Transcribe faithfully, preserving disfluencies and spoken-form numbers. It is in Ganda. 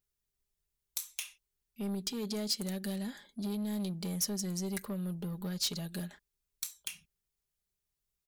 Emiti egya kiragala girinaanidde ensozi eziriko omuddo ogwa kiragala.